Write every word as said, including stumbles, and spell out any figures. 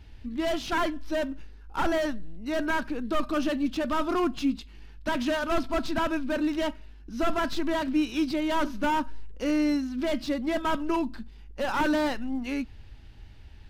mieszańcem, ale jednak do korzeni trzeba wrócić. Także rozpoczynamy w Berlinie. Zobaczymy, jak mi idzie jazda. Yy, wiecie, nie mam nóg, yy, ale... Yy,